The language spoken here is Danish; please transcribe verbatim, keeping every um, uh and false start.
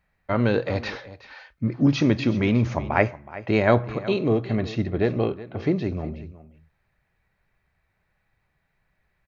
gør med, at ultimativ mening for mig, det er jo på en måde, kan man sige det på den måde, der findes ikke nogen mening.